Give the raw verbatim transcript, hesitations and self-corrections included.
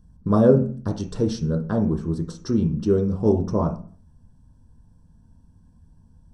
My own agitation and anguish was extreme during the whole trial.